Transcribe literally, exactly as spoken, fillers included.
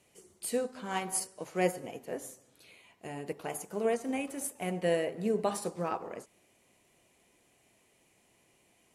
two kinds of resonators, uh, the classical resonators and the new basso bravo resonators.